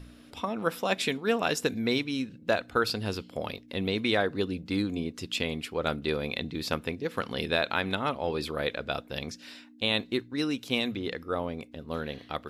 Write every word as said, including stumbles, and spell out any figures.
upon reflection, realize that maybe that person has a point, and maybe I really do need to change what I'm doing and do something differently, that I'm not always right about things. And it really can be a growing and learning opportunity.